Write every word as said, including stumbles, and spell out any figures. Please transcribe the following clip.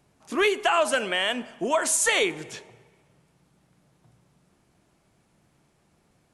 three thousand men were saved.